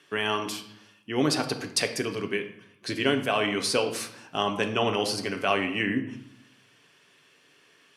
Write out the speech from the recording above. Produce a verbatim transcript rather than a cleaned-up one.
around, you almost have to protect it a little bit, because if you don't value yourself, um, then no one else is going to value you.